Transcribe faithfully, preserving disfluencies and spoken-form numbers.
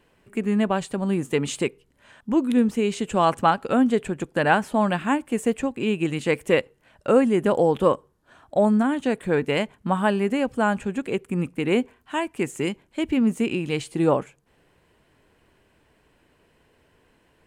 Gidine başlamalıyız demiştik. Bu gülümseyişi çoğaltmak önce çocuklara sonra herkese çok iyi gelecekti. Öyle de oldu. Onlarca köyde, mahallede yapılan çocuk etkinlikleri herkesi, hepimizi iyileştiriyor.